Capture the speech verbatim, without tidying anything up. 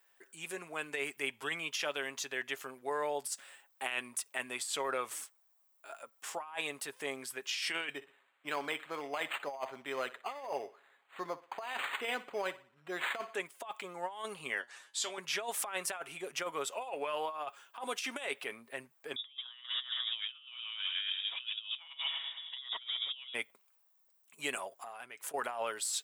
even when they, they bring each other into their different worlds and and they sort of uh, pry into things that should, you know, make little lights go off and be like, oh, from a class standpoint, there's something fucking wrong here. So when Joe finds out, he go, Joe goes, oh, well, uh, how much you make? And, and, and make, you know, uh, I make four dollars